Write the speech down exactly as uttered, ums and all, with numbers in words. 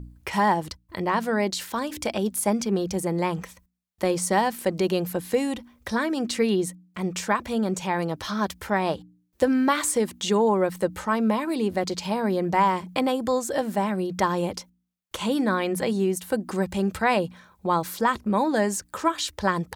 curved and average five to eight centimeters in length. They serve for digging for food, climbing trees, and trapping and tearing apart prey. The massive jaw of the primarily vegetarian bear enables a varied diet. Canines are used for gripping prey, while flat molars crush plant